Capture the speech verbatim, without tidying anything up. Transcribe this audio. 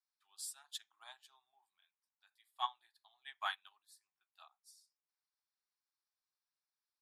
It was such a gradual movement that he found it only by noticing the dots.